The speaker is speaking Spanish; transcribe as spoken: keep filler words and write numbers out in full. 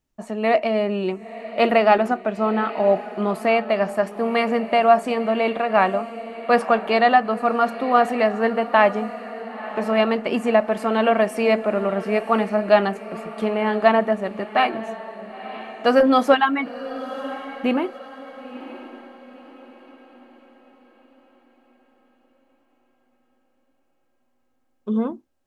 hacerle el, el regalo a esa persona o no sé, te gastaste un mes entero haciéndole el regalo, pues cualquiera de las dos formas tú vas y le haces el detalle, pues obviamente, y si la persona lo recibe, pero lo recibe con esas ganas, pues ¿a quién le dan ganas de hacer detalles? Entonces, no solamente, dime. Ujú.